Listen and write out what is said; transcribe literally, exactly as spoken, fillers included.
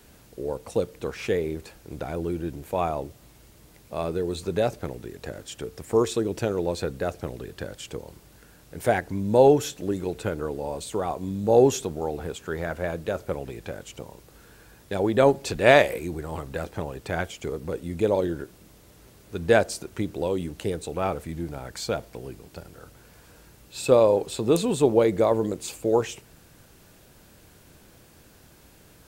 or clipped or shaved and diluted and filed, uh, there was the death penalty attached to it. The first legal tender laws had death penalty attached to them. In fact, most legal tender laws throughout most of world history have had death penalty attached to them. Now, we don't today, we don't have death penalty attached to it, but you get all your, the debts that people owe you canceled out if you do not accept the legal tender. So, so this was a way governments forced